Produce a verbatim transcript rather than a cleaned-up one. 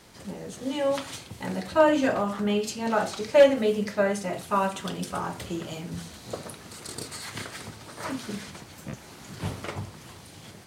There's nil. And the closure of meeting, I'd like to declare the meeting closed at five twenty-five p m Thank you.